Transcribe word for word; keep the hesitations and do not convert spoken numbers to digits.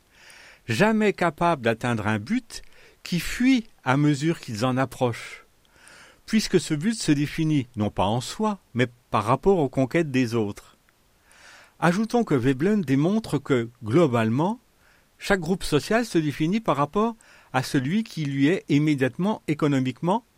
jamais capables d'atteindre un but qui fuit à mesure qu'ils en approchent, puisque ce but se définit non pas en soi, mais par rapport aux conquêtes des autres. Ajoutons que Veblen démontre que, globalement, chaque groupe social se définit par rapport à celui qui lui est immédiatement économiquement